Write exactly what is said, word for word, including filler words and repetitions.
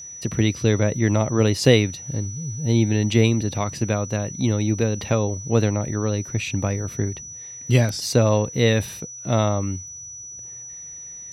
it's pretty clear that you're not really saved. And, and even in James, it talks about that, you know, you'll be able to tell whether or not you're really a Christian by your fruit. Yes. So if, um,